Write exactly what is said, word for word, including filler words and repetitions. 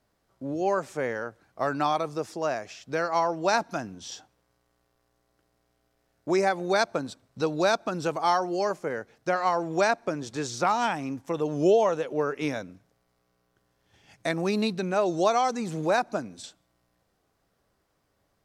warfare are not of the flesh. There are weapons. We have weapons, the weapons of our warfare. There are weapons designed for the war that we're in. And we need to know, what are these weapons?